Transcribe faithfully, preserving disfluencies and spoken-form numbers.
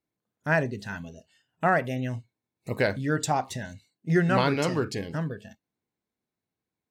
I had a good time with it. All right, Daniel. Okay. Your top ten. Your number My number ten. ten. Number ten.